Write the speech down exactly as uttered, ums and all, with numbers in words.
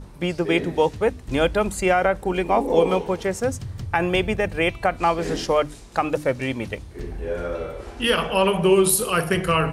be the way to work with. Near-term C R R cooling off, O M O purchases, and maybe that rate cut now is assured come the February meeting. Yeah, all of those I think are